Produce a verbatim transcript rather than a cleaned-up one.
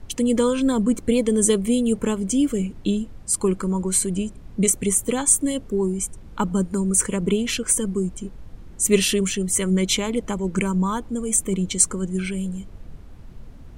что не должна быть предана забвению правдивая и, сколько могу судить, беспристрастная повесть об одном из храбрейших событий, свершившемся в начале того громадного исторического движения.